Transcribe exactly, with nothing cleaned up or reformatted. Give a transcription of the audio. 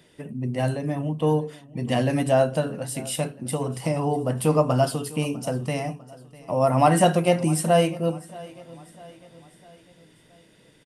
विद्यालय में हूँ तो विद्यालय में ज्यादातर शिक्षक जो होते हैं वो बच्चों का भला सोच के ही चलते हैं। और हमारे साथ तो क्या तीसरा एक